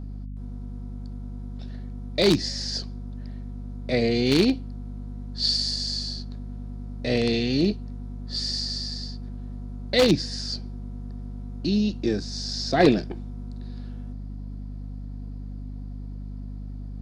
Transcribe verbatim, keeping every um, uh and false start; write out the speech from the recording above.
Ace. A S A S Ace. E is silent.